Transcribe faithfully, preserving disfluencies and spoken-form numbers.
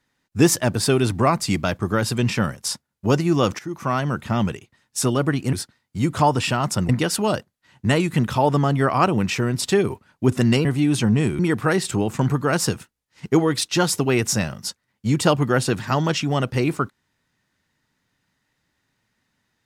This episode is brought to you by Progressive Insurance. Whether you love true crime or comedy, celebrity interviews, you call the shots on. And guess what? Now you can call them on your auto insurance too with the name, interviews, or news. Your price tool from Progressive. It works just the way it sounds. You tell Progressive how much you want to pay for.